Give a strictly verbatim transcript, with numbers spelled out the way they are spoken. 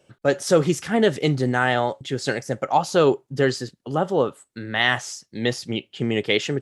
But so he's kind of in denial to a certain extent, but also there's this level of mass miscommunication